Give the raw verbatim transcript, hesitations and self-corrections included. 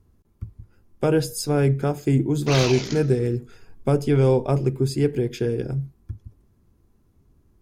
Parasti svaigu kafiju uzvāru ik nedēļu, pat ja vēl atlikusi iepriekšējā.